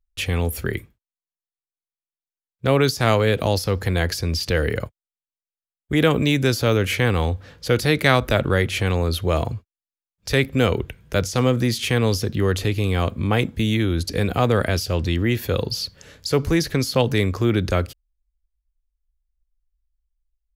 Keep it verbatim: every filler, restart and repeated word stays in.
channel three. Notice how it also connects in stereo. We don't need this other channel, so take out that right channel as well. Take note that some of these channels that you are taking out might be used in other S L D refills, so please consult the included document.